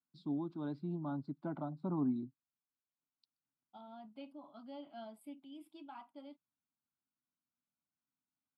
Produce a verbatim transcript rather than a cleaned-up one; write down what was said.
सोच और ऐसी ही मानसिकता ट्रांसफ़र हो रही है? अ, देखो अगर अ, सिटीज़ की बात करें